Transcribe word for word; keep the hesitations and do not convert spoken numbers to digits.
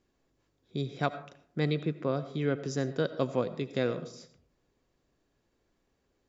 He helped many people he represented avoid the gallows